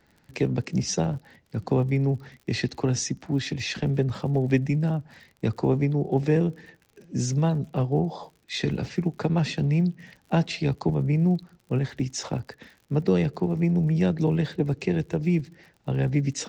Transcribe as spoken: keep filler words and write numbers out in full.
בכניסה, יעקב אבינו, יש את כל הסיפור של שכם בן חמור ודינה, יעקב אבינו עובר זמן ארוך של אפילו כמה שנים, עד שיעקב אבינו הולך ליצחק. מדוע יעקב אבינו מיד לא הולך לבקר את אביו? הרי אביו יצחק